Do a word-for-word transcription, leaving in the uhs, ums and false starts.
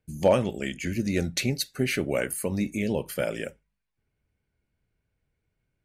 violently due to the intense pressure wave from the airlock failure.